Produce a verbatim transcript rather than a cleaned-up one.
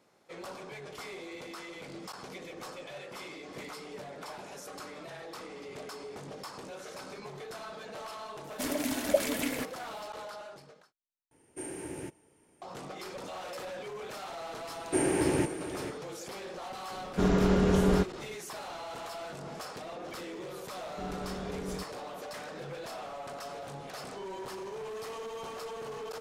موهبك كتبت أرقيبي أرجع حسنين عليك نختم كلامنا وطلعنا يبقى يا الأولاد تلبس في الطعام والديسان ربي وفاك تتعرف على البلاد